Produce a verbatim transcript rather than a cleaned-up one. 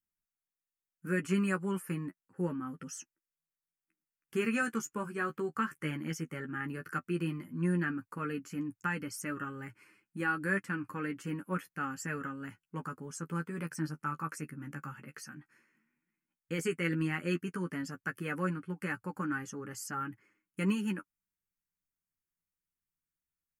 Virginia Woolfin huomautus. Kirjoitus pohjautuu kahteen esitelmään, jotka pidin Newnham Collegein taideseuralle ja Girton Collegein Odtaa-seuralle lokakuussa tuhatyhdeksänsataakaksikymmentäkahdeksan. Esitelmiä ei pituutensa takia voinut lukea kokonaisuudessaan, ja niihin